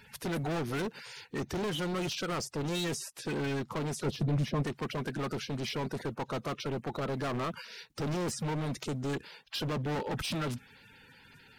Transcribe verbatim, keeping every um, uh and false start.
tyle głowy, tyle, że no jeszcze raz, to nie jest koniec lat siedemdziesiątych, początek lat osiemdziesiątych, epoka Thatcher, epoka Reagana, to nie jest moment, kiedy trzeba było obcinać